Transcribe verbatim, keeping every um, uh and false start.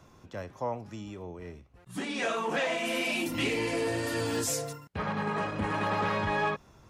ใจของ วี โอ เอ วี โอ เอ News